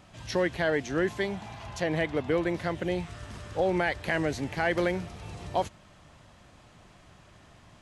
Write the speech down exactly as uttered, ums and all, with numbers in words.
Troy Carriage Roofing, Ten Hegler Building Company, All Mac Cameras and Cabling,